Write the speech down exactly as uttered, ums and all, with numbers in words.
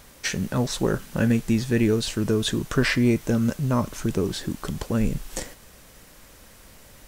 elsewhere. I make these videos for those who appreciate them, not for those who complain.